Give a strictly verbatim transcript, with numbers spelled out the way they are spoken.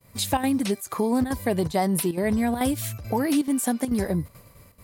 Find that's cool enough for the Gen Zer in your life, or even something you're